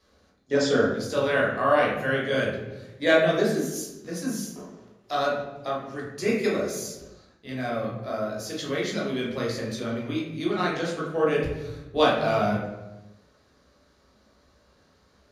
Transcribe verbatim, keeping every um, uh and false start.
Yes, sir. You're still there. All right, very good. Yeah, no, this is this is a, a ridiculous, you know, uh, situation that we've been placed into. I mean, we, you and I just recorded what, uh,